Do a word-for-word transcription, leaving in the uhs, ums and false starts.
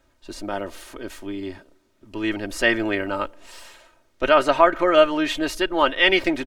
It's just a matter of if we believe in him savingly or not. But I was a hardcore evolutionist, didn't want anything to